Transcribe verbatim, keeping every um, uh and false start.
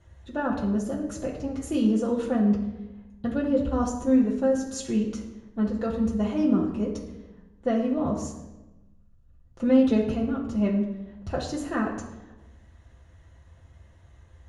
looked about him as though expecting to see his old friend, and when he had passed through the first street and had got into the Haymarket, there he was. The Major came up to him, touched his hat,